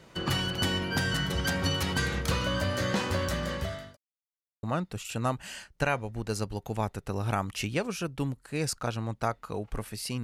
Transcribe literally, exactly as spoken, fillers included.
моменту, що нам треба буде заблокувати Телеграм. Чи є вже думки, скажімо так, у професійних